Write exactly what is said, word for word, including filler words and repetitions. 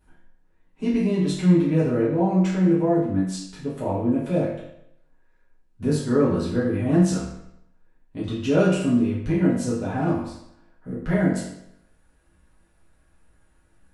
He began to string together a long train of arguments to the following effect. This girl is very handsome, and to judge from the appearance of the house, her parents